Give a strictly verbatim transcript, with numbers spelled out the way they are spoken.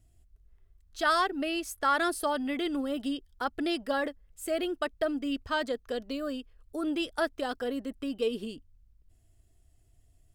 चार मेई सतारां सौ नड़िनुए गी अपने गढ़ सेरिंगपट्टम दी फ्हाजत करदे होई उं'दी हत्या करी दित्ती गेई ही।